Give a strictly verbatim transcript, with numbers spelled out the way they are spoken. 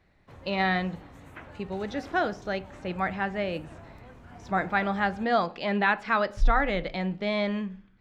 and people would just post like Save Mart has eggs, Smart and Final has milk, and that's how it started. And then